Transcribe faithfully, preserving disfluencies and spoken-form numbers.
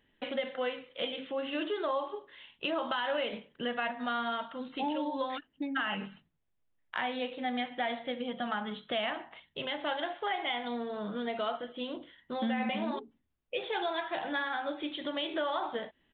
Depois ele fugiu de novo e roubaram ele. Levaram para um sítio longe demais. Aí aqui na minha cidade teve retomada de terra. E minha sogra foi, né, num, num negócio assim, num lugar uhum. bem longe. E chegou na, na, no sítio de uma idosa.